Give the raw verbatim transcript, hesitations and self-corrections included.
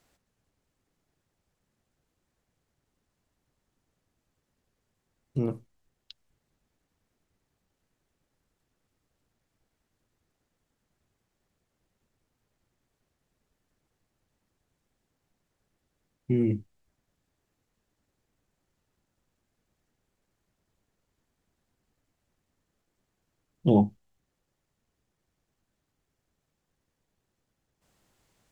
No. Mm. No.